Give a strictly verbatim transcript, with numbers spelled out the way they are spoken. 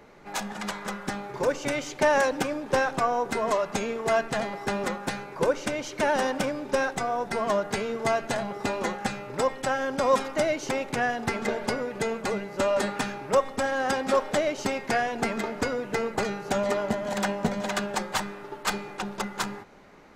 کوشش کنیم در آبادی وطن خو، کوشش کنیم در آبادی وطن خو، نقطه نقطه شکنیم گل و گلزار، نقطه نقطه شکنیم